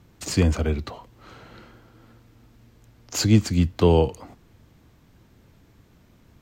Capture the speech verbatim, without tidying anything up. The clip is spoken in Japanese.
出演されると、次々と